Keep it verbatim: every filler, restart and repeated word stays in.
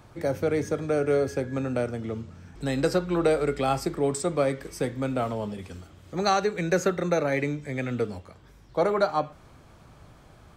കാഫെ റേസറിൻ്റെ ഒരു സെഗ്മെൻറ്റ് ഉണ്ടായിരുന്നെങ്കിലും ഇന്ന് ഇൻ്റർസെപ്റ്ററിലൂടെ ഒരു ക്ലാസിക് റോഡ്സ്റ്റർ ബൈക്ക് സെഗ്മെൻറ്റാണ് വന്നിരിക്കുന്നത്. നമുക്ക് ആദ്യം ഇൻ്റർസെപ്റ്ററിൻ്റെ റൈഡിങ് എങ്ങനെയുണ്ടെന്ന് നോക്കാം. കുറേ കൂടെ അപ്പ്